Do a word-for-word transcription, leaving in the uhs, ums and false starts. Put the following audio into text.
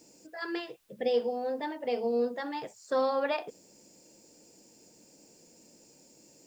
Pregúntame, pregúntame, pregúntame sobre